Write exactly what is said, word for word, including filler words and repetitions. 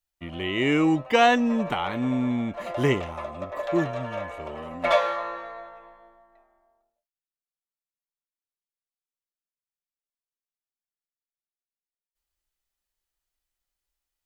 刘肝胆，两昆仑。